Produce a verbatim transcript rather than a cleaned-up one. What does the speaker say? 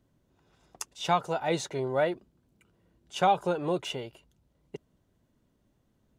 chocolate ice cream, right? Chocolate milkshake.